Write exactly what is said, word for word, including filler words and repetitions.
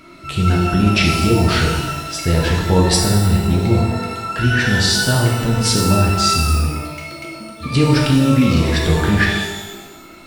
Киноплечий девушек, стоявших по обе стороны от него, Кришна стал танцевать с ними. Девушки не видели, что Кришна